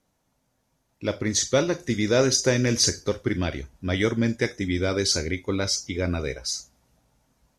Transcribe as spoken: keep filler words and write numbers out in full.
La principal actividad está en el sector primario, mayormente actividades agrícolas y ganaderas.